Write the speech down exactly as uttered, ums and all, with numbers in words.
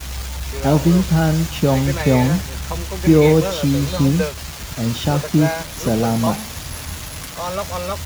Áo vinh than chong chong kyo chi hi and shafi salamat. Unlock unlock